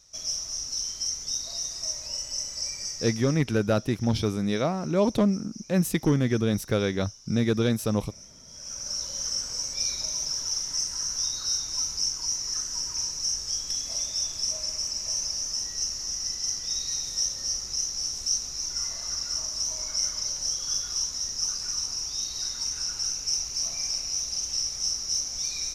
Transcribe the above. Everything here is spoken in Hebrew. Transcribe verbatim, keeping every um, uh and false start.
הגיונית לדעתי כמו שזה נראה, לאורטון אין סיכוי נגד ריינס כרגע. נגד ריינס הנוכח...